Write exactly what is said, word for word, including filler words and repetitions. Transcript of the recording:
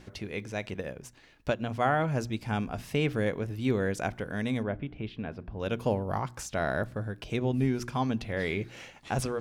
to executives, but Navarro has become a favorite with viewers after earning a reputation as a political rock star for her cable news commentary. As a